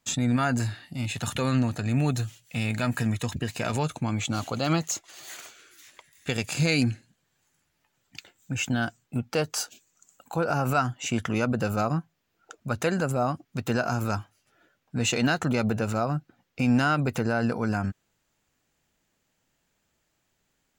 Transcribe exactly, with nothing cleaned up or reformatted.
שנלמד, שתכתוב לנו את הלימוד, גם כן מתוך פרקי אבות, כמו המשנה הקודמת. פרק ה', משנה י"ט, כל אהבה שהיא תלויה בדבר, בטל דבר, בטלה אהבה, ושאינה תלויה בדבר, אינה בטלה לעולם.